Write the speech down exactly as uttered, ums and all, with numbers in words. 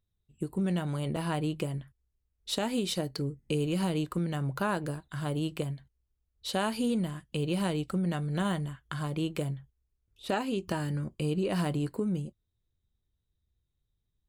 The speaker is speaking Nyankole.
ikumi na mwenda ahari igana, shaaha ishatu eri ahari ikumi na mukaaga ahari igana, shaaha ina eri ahari ikumi na munaana ahari igana, shaaha itaano eri ahari ikumi